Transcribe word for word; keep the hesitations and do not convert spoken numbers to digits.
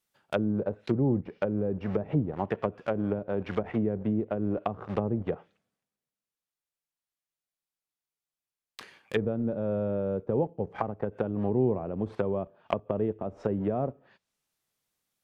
ال الثلوج الجباحية، منطقة الجباحية بالأخضرية. إذن توقف حركة المرور على مستوى الطريق السيار